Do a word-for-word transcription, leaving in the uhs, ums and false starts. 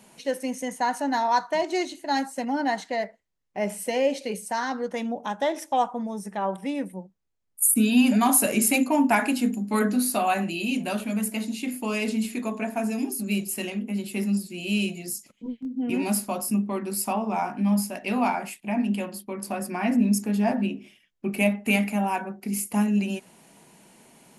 assim, sensacional. Até dias de final de semana, acho que é, é sexta e sábado, tem, mu- até eles colocam música ao vivo. Sim, nossa, e sem contar que, tipo, o pôr do sol ali, da última vez que a gente foi, a gente ficou para fazer uns vídeos. Você lembra que a gente fez uns vídeos e Uhum. umas fotos no pôr do sol lá? Nossa, eu acho, para mim, que é um dos pôr do sóis mais lindos que eu já vi. Porque tem aquela água cristalina.